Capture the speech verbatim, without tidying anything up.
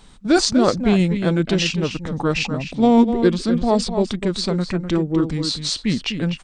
This not being an edition of the Congressional Globe, it is impossible to give Senator Dilworthy's speech in